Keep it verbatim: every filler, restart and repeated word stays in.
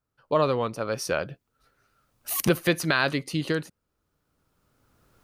What other ones have I said? The Fitzmagic t-shirts.